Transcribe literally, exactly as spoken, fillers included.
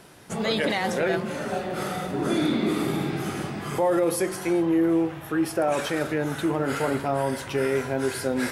And then you can answer Ready? them. Fargo sixteen U freestyle champion, two hundred twenty pounds, Jay Henderson.